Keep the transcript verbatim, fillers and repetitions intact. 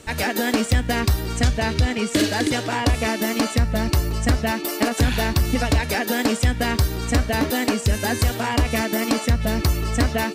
Que a Dani senta, senta, Dani senta, separa que a Dani senta, senta, ela senta, devagar que a Dani senta, senta, Dani senta, separa que a Dani senta, senta.